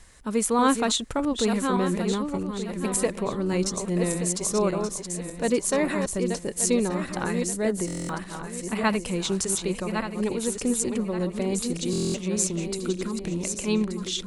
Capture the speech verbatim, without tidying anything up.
Of his life I should probably have remembered nothing, except what related to the nervous disorder, but it so happened that soon after I had read this life, I had occasion to speak of it, and it was of considerable advantage in introducing me to good company at Cambridge.